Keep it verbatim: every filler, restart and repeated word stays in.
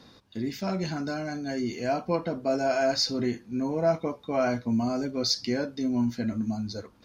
ރިފާގެ ހަނދާނަށް އައީ އެއަރޕޯޓަށް ބަލާ އައިސް ހުރި ނޫރާ ކޮއްކޮއާއެކު މާލެ ގޮސް ގެއަށް ދިމުމުން ފެނުނު މަންޒަރު